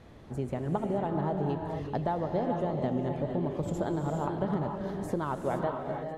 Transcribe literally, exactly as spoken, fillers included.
يعني البعض يرى أن هذه الدعوة غير جادة من الحكومة، خصوصا أنها رهنت صناعة وإعداد